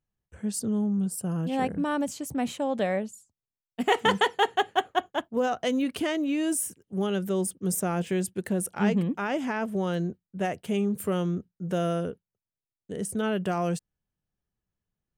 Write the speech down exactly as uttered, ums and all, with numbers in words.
Personal massager. You're like, Mom, it's just my shoulders. Well, and you can use one of those massagers because mm-hmm. I I have one that came from the, it's not a dollar